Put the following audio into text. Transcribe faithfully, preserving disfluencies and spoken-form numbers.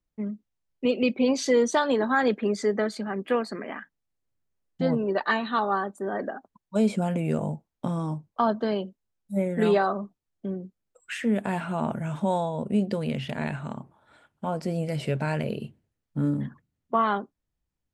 嗯，你你平时像你的话，你平时都喜欢做什么呀？就是我你的爱好啊之类的。我也喜欢旅游，嗯，哦，对，对，然后旅游，嗯，是爱好，然后运动也是爱好，然后我最近在学芭蕾，嗯，哇，